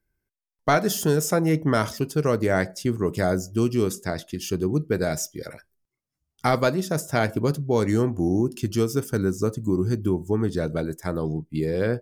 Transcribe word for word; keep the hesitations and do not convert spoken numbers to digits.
بعدش تونستن یک مخلوط رادیواکتیو رو که از دو جزء تشکیل شده بود به دست بیارن. اولیش از ترکیبات باریوم بود که جزء فلزات گروه دوم جدول تناوبیه